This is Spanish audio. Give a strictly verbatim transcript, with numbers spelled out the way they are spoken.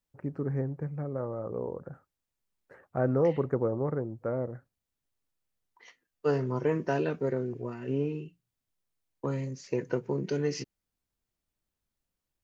Un poquito urgente es la lavadora. Ah, no, porque podemos rentar. Podemos rentarla, pero igual, pues en cierto punto necesitamos